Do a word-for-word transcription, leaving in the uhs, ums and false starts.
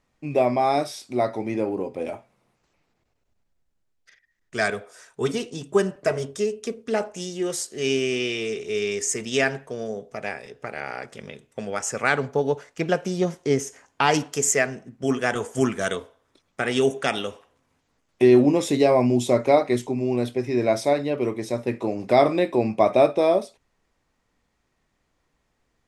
Da más la comida europea. Claro. Oye, y cuéntame, ¿qué, qué platillos eh, eh, serían como para, para que me, como va a cerrar un poco, qué platillos es, hay que sean búlgaros búlgaros para yo buscarlos? Eh, uno se llama moussaka, que es como una especie de lasaña, pero que se hace con carne, con patatas.